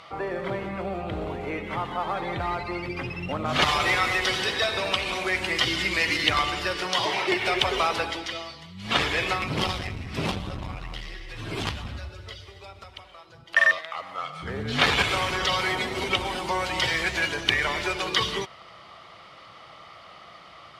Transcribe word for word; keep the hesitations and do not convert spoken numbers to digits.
ਮੈਨੂੰ ਹੇਠਾਂ ਸਹਾਰੇ ਨਾ ਦੇ ਉਹਨਾਂ ਤਾਰਿਆਂ ਦੇ ਵਿੱਚ ਜਦੋਂ ਮੈਨੂੰ ਵੇਖੇਗੀ ਮੇਰੀ ਯਾਦ ਜਦੋਂ ਆਉਗੀ ਤਾਂ ਪਤਾ ਲੱਗੂਗਾ ਮੇਰੇ ਨਾਮ ਸਾਰੇ ਮੇਰੇ ਨਾਲੇ ਨਾਲੇ ਨੀ ਤੂੰ ਲਾਉਣ ਵਾਲੀ ਇਹ ਦਿਲ ਤੇਰਾ ਜਦੋਂ ਟੁੱਟੂ